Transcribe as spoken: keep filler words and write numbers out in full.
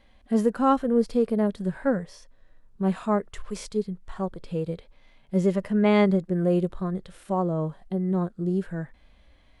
As the coffin was taken out to the hearse, my heart twisted and palpitated, as if a command had been laid upon it to follow and not leave her.